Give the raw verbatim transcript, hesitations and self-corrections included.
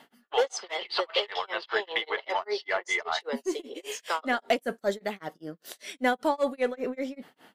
Well, this meant that they campaigned in every constituency in Scotland. Now, it's a pleasure to have you. Now, Paul, we're we're here